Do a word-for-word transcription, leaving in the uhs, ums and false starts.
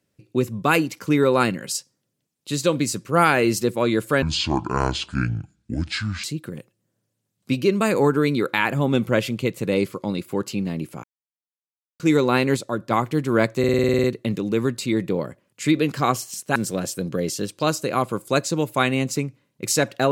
with Byte clear aligners. Just don't be surprised if all your friends start asking, what's your secret? Begin by ordering your at-home impression kit today for only fourteen ninety-five. Clear aligners are doctor-directed and delivered to your door. Treatment costs thousands less than braces, plus they offer flexible financing, accept